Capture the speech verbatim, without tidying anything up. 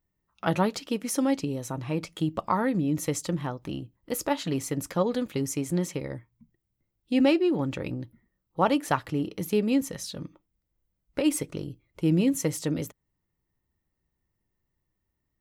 I'd like to give you some ideas on how to keep our immune system healthy, especially since cold and flu season is here. You may be wondering, what exactly is the immune system? Basically, the immune system is